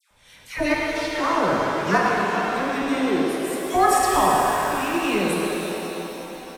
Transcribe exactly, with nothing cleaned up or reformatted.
Tech Power, Sports Talk.